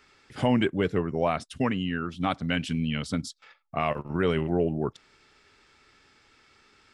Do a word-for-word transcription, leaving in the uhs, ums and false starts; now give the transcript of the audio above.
honed it with over the last twenty years, not to mention, you know, since uh, really World War Two.